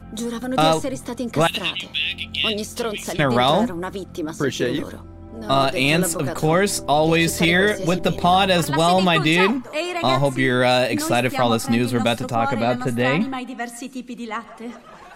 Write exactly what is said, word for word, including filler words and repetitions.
Giuravano di uh, essere stati incastrate. Ogni stronza lì dentro era una vittima su di loro. Uh, Ants, of course, always here with the pod as well, my dude. I uh, hope you're uh, excited for all this news we're about to talk about today.